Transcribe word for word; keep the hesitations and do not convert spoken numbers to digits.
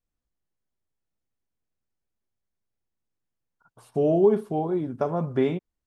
Foi, foi. Ele tava bem.